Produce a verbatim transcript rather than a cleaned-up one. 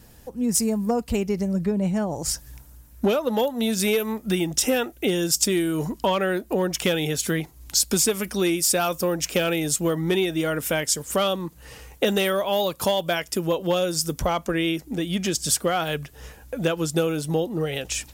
Museum located in Laguna Hills? Well, the Moulton Museum, the intent is to honor Orange County history. Specifically, South Orange County is where many of the artifacts are from, and they are all a callback to what was the property that you just described that was known as Moulton Ranch.